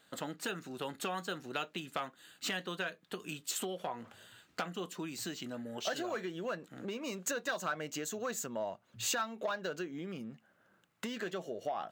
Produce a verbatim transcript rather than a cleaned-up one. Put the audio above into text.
从政府从中央政府到地方，现在都在都以说谎当做处理事情的模式、啊。而且我有一个疑问，明明这个调查还没结束，为什么相关的这渔民第一个就火化了？